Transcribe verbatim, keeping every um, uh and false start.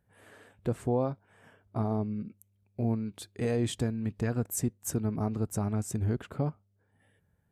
davor. Ähm, und er ist dann mit dieser Zeit zu einem anderen Zahnarzt in Höchst gekommen.